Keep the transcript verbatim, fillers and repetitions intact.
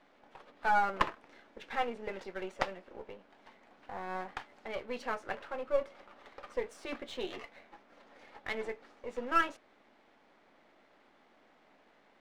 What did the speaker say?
um, which apparently is a limited release, I don't know if it will be. Uh, and it retails at like twenty quid, so it's super cheap, and is a, is a nice